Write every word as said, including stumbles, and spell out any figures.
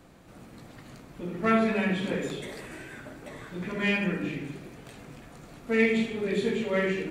For the President of the United States, the Commander-in-Chief, faced with a situation